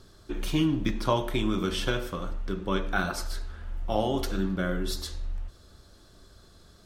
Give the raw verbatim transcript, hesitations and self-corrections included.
The king be talking with a shepherd? The boy asked, awed and embarrassed.